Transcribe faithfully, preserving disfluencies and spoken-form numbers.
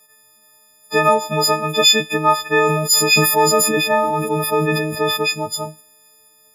Dennoch muss ein Unterschied gemacht werden zwischen vorsätzlicher und unvollbedingter Verschmutzung.